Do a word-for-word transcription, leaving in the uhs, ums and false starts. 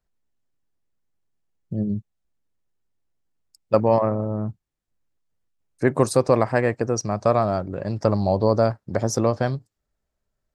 مم. طب هو في كورسات ولا حاجة كده سمعتها عن ال- انت الموضوع ده بحيث اللي هو فاهم